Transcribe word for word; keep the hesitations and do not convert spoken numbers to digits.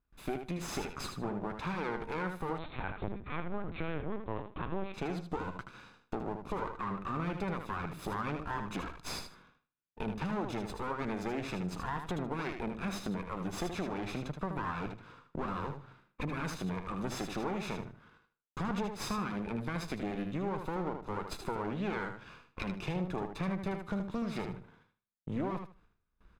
fifty-six, when retired Air Force Captain Edward J. Whipple published his book, The Report on Unidentified Flying Objects. Intelligence organizations often write an estimate of the situation to provide, well, an estimate of the situation. Project Sign investigated U F O reports for a year and came to a tentative conclusion. U F O